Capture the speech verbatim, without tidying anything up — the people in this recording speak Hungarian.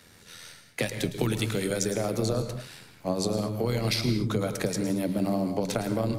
Kettő politikai vezéráldozat, az olyan súlyú következmény ebben a botrányban,